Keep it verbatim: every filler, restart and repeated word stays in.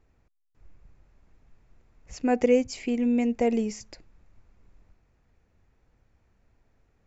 смотреть фильм менталист